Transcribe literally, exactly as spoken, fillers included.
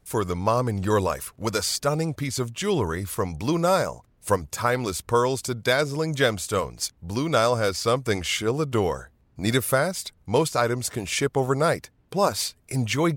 For the mom in your life with a stunning piece of jewelry from Blue Nile. From timeless pearls to dazzling gemstones, Blue Nile has something she'll adore. Need it fast? Most items can ship overnight. Plus, enjoy